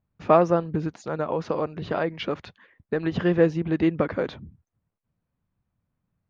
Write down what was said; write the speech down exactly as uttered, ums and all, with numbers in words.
Fasern besitzen eine außerordentliche Eigenschaft, nämlich reversible Dehnbarkeit.